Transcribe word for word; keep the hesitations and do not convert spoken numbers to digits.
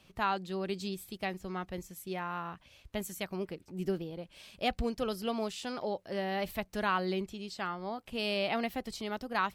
registica, insomma penso sia penso sia comunque di dovere. E appunto lo slow motion o eh, effetto rallenti, diciamo, che è un effetto cinematografico